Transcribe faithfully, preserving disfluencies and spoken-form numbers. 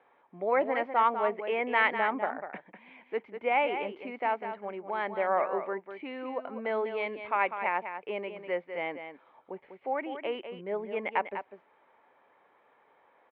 More than a song was in that number. So today, in two thousand twenty-one, there are over two million podcasts in existence with forty-eight million episodes.